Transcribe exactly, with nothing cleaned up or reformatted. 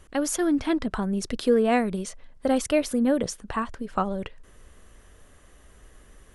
I was so intent upon these peculiarities that I scarcely noticed the path we followed.